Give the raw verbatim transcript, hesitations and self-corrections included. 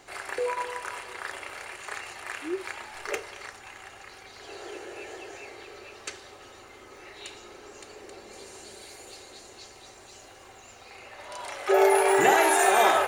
Nice on!